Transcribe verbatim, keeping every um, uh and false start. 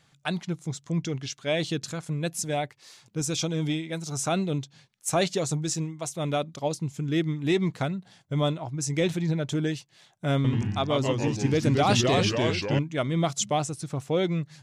Anknüpfungspunkte und Gespräche, Treffen, Netzwerk. Das ist ja schon irgendwie ganz interessant und zeigt ja auch so ein bisschen, was man da draußen für ein Leben leben kann, wenn man auch ein bisschen Geld verdient hat natürlich, ähm, mhm, aber, aber so, so die Welt dann darstellt. Und ja, mir macht es Spaß, das zu verfolgen,